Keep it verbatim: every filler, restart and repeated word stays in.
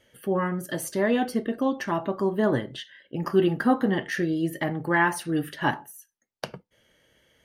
forms a stereotypical tropical village, including coconut trees and grass-roofed huts.